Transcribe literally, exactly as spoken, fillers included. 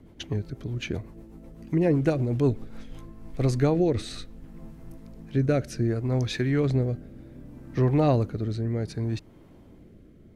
ты получил. У меня недавно был разговор с редакцией одного серьезного журнала, который занимается инвестициями.